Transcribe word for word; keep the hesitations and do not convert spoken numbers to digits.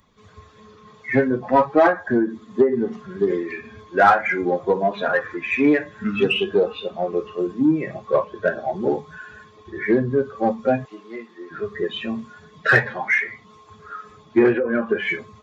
Je ne crois pas que dès l'âge où on commence à réfléchir mmh. sur ce que sera notre vie, encore c'est un grand mot, je ne crois pas qu'il y ait des vocations très tranchées. Il y a des orientations.